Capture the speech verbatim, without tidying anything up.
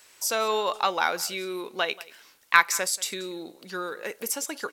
Also allows you like access to your, it says like your